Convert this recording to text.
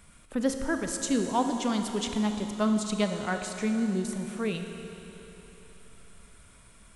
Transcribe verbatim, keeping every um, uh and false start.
For this purpose, too, all the joints which connect its bones together are extremely loose and free.